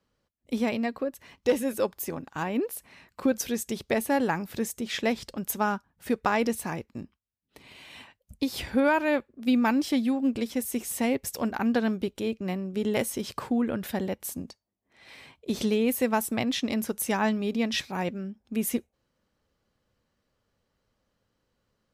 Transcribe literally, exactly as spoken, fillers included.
Ich erinnere kurz, das ist Option eins, kurzfristig besser, langfristig schlecht, und zwar für beide Seiten. Ich höre, wie manche Jugendliche sich selbst und anderen begegnen, wie lässig, cool und verletzend. Ich lese, was Menschen in sozialen Medien schreiben, wie sie